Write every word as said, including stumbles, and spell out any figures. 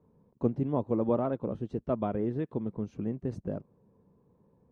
Continuò a collaborare con la società barese come consulente esterno.